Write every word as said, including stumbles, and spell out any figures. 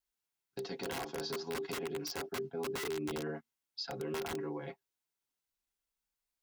The ticket office is located in separate building near Southern Underway.